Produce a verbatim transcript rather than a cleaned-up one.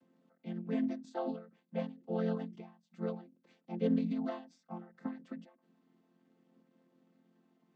in wind and solar, then in oil and gas drilling, and in the U S on our current trajectory.